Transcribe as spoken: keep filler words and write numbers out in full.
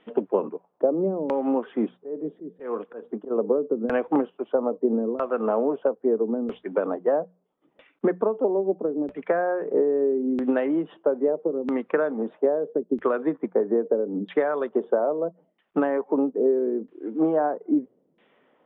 του πόντου. Καμία όμως υστέρηση σε εορταστική λαμπρότητα δεν έχουμε στους ανά την Ελλάδα ναούς αφιερωμένους στην Παναγιά. Με πρώτο λόγο πραγματικά ε, οι ναοί στα διάφορα μικρά νησιά, στα κυκλαδίτικα ιδιαίτερα νησιά αλλά και σε άλλα, να έχουν ε, μια